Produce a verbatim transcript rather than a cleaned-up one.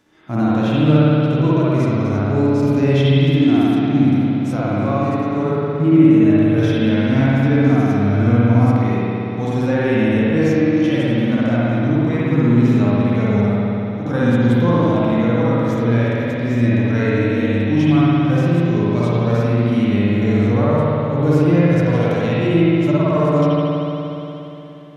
она уточнила, что был подписан протокол, состоящий из двенадцати пунктов, самый главный из которых – немедленное прекращение огня с девятнадцати ноль-ноль по Москве. После заявления репрессий участники контактной группы вернулись в зал переговоров. Украинскую сторону на переговорах представляет экс-президент Украины Леонид Кучма, российскую посол России в Киеве Михаил Зурабов, ОБСЕ госпожа Таня Бей, самопровожденная